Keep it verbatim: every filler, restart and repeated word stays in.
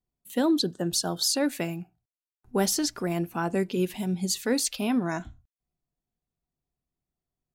films of themselves surfing. Wes's grandfather gave him his first camera.